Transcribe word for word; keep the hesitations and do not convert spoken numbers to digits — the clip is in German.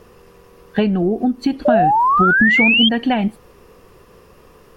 Renault und Citroën boten schon in der Kleinst